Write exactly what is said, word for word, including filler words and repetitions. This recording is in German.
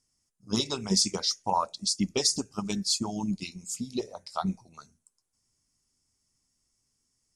Regelmäßiger Sport ist die beste Prävention gegen viele Erkrankungen.